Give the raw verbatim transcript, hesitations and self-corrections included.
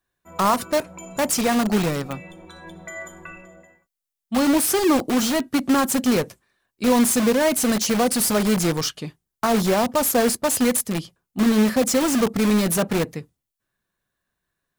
Автор Татьяна Гуляева. Моему сыну уже пятнадцать лет, и он собирается ночевать у своей девушки. А я опасаюсь последствий. Мне не хотелось бы применять запреты.